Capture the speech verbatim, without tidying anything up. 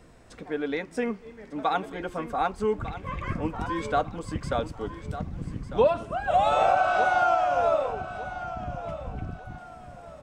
Kapelle Lenzing, im Wahnfriede vom Fahrzug und die Stadtmusik Salzburg. Was?